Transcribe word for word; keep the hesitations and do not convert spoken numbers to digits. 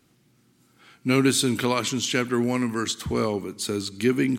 Notice in Colossians chapter one and verse twelve, it says, giving